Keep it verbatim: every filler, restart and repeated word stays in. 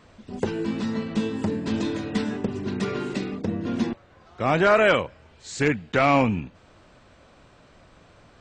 कहां जा रहे हो? Sit down.